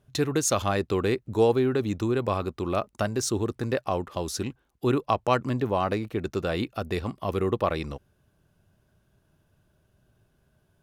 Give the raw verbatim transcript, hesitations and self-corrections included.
മറ്റൊരാളുടെ സഹായത്തോടെ ഗോവയുടെ വിദൂരഭാഗത്തുള്ള തന്റെ സുഹൃത്തിന്റെ ഔട്ട്ഹൗസിൽ ഒരു അപ്പാർട്ട്മെന്റ് വാടകയ്ക്കെടുത്തതായി അദ്ദേഹം അവരോട് പറയുന്നു.